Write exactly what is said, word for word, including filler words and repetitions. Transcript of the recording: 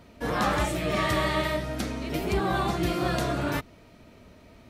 Raise your hand if you only will.